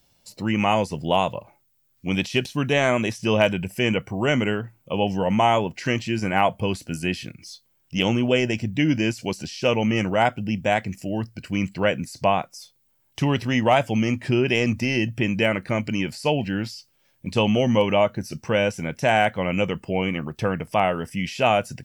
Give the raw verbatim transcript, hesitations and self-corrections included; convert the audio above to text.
It's three miles of lava. When the chips were down, they still had to defend a perimeter of over a mile of trenches and outpost positions. The only way they could do this was to shuttle men rapidly back and forth between threatened spots. Two or three riflemen could and did pin down a company of soldiers until more M O D O K could suppress an attack on another point and return to fire a few shots at the